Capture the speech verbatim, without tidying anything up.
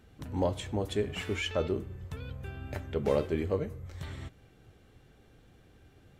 মচমচে সুস্বাদু একটা বড়া তৈরি হবে।